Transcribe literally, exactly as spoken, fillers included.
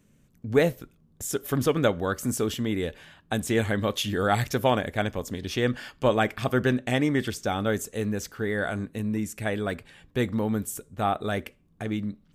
with from someone that works in social media and seeing how much you're active on it, it kind of puts me to shame. But like, have there been any major standouts in this career and in these kind of like big moments that like, I mean,